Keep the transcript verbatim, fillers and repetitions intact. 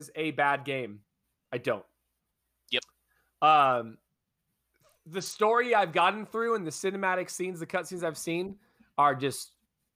a bad game. I don't. Yep. Um, the story I've gotten through and the cinematic scenes, the cutscenes I've seen are just